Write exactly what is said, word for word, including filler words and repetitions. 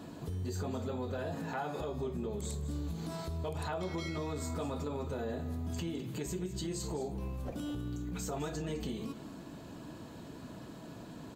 जिसका मतलब होता है हैव अ गुड नोज। अब हैव अ गुड नोज का मतलब होता है कि किसी भी चीज़ को समझने की